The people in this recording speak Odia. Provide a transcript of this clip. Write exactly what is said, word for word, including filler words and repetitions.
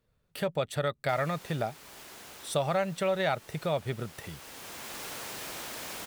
ଲକ୍ଷ୍ୟ ପଛର କାରଣ ଥିଲା, ସହରାଞ୍ଚଳରେ ଆର୍ଥିକ ଅଭିବୃଦ୍ଧି ।